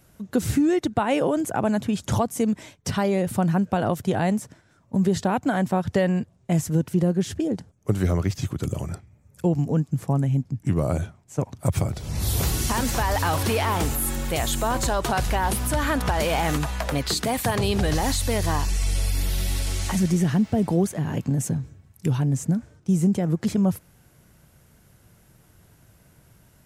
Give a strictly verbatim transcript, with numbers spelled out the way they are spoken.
gefühlt bei uns, aber natürlich trotzdem Teil von Handball auf die Eins. Und wir starten einfach, denn es wird wieder gespielt. Und wir haben richtig gute Laune. Oben, unten, vorne, hinten. Überall. So. Abfahrt. Handball auf die Eins. Der Sportschau-Podcast zur Handball-E M mit Stefanie Müller-Spira. Also diese Handball-Großereignisse, Johannes, ne? Die sind ja wirklich immer